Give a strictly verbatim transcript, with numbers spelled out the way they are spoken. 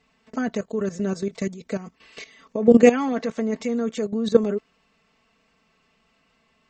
pata kura zinazohitajika. Wabunge hao watafanya tena uchaguzi wa marudio